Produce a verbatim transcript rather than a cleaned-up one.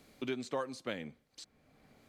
It didn't start in Spain.